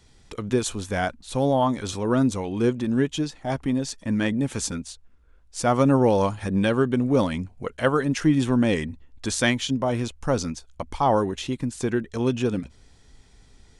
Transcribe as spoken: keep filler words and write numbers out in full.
of this was that, so long as Lorenzo lived in riches, happiness, and magnificence, Savonarola had never been willing, whatever entreaties were made, to sanction by his presence a power which he considered illegitimate.